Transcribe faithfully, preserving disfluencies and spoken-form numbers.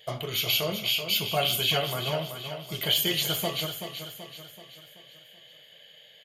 amb processons, sopars de germanor i castells de foc.